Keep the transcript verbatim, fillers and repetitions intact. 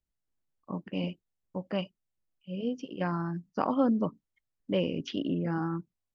OK, OK. Thế chị, ờ, rõ hơn rồi. Để chị, ờ